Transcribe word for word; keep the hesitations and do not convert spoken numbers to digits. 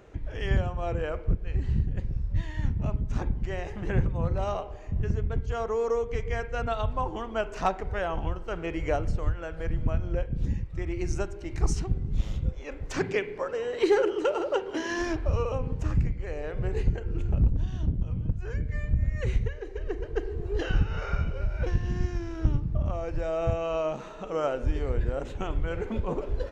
ये हमारे अपने, हम थक गए मेरे मौला। जैसे बच्चा रो रो के कहता ना अम्मा हुण मैं थक पाया, हुण तो मेरी गल सुन ले, मेरी मन ले, तेरी इज्जत की कसम, ये थके पड़े अल्लाह, हम थक गए मेरे अल्लाह, हम थक गए। आजा राजी हो जा मेरे मौला।